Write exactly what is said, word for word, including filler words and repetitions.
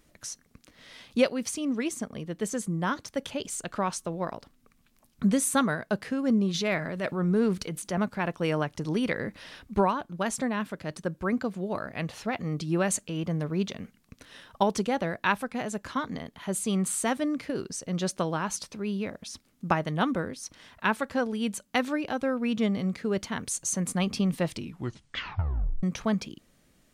Yet we've seen recently that this is not the case across the world. This summer, a coup in Niger that removed its democratically elected leader brought Western Africa to the brink of war and threatened U S aid in the region. Altogether, Africa as a continent has seen seven coups in just the last three years. By the numbers, Africa leads every other region in coup attempts since nineteen fifty, with twenty.